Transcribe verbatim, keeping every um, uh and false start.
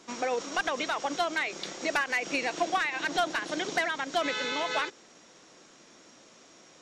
bắt đầu bắt đầu đi vào quán cơm này. Địa bàn này thì là không có ai ăn cơm cả, cho nên lúc Béo Lam ăn cơm thì nó quán